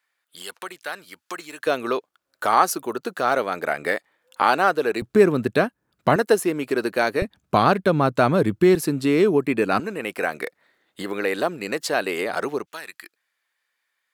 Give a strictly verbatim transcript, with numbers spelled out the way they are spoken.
எப்படித்தான் இப்படி இருக்காங்களோ, காசு கொடுத்து கார வாங்குறாங்க, ஆனா அதுல ரிப்பேர் வந்துட்டா பணத்த சேமிக்கிறதுக்காக பார்ட்ட மாத்தாம ரிப்பேர் செஞ்சே ஓட்டிடலாம்னு நினைக்கிறாங்க. இவங்கள எல்லாம் நினைச்சாலே அருவருப்பா இருக்கு.